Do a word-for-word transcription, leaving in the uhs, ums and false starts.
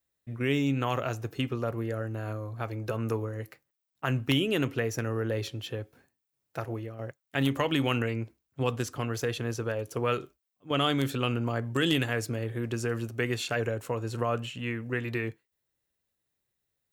agree, not as the people that we are now, having done the work and being in a place in a relationship that we are. And you're probably wondering what this conversation is about. So, well, when I moved to London, my brilliant housemate, who deserves the biggest shout out for this, Rog, you really do.